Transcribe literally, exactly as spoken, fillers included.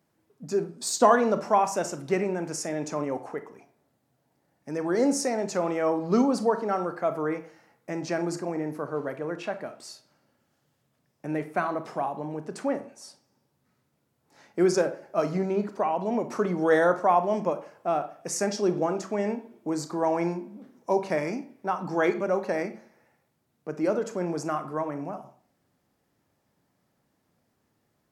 starting the process of getting them to San Antonio quickly. And they were in San Antonio. Lou was working on recovery, and Jen was going in for her regular checkups. And they found a problem with the twins. It was a, a unique problem, a pretty rare problem, but uh, essentially one twin was growing okay, not great, but okay, but the other twin was not growing well.